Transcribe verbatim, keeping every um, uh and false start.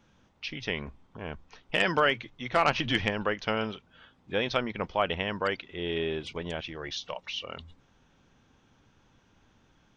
Cheating. Yeah. Handbrake, you can't actually do handbrake turns. The only time you can apply to handbrake is when you actually already stopped, so...